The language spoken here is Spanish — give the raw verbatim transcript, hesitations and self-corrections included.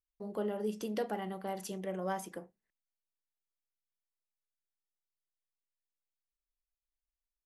un color distinto para no caer siempre en lo básico.